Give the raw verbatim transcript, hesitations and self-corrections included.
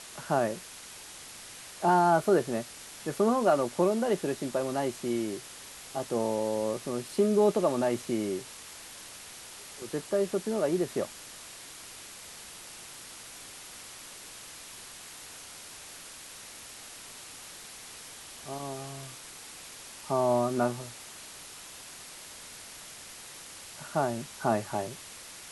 はい。ああ、そうですね。で、その方があの転んだりする心配もないし、あと、その振動とかもないし、絶対そっちの方がいいですよ。ああ、はあ、なるほど。はい、はい、はい。